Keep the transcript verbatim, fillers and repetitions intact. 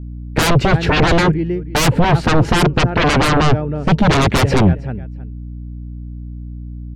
कान्छी छोरीले आफ्नो संसार पत्र लगाउन सिकिरहेका छन्।